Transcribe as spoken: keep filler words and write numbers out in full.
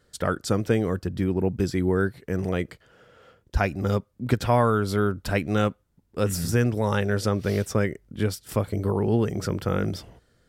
start something or to do a little busy work and like tighten up guitars or tighten up a mm-hmm. Zend line or something. It's like just fucking grueling sometimes.